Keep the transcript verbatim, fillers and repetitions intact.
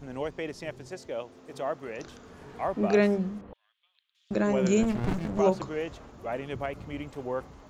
From the North Bay to San Francisco, it's our bridge, our bus. Grandinho. Cross the bridge, riding a bike, commuting to work,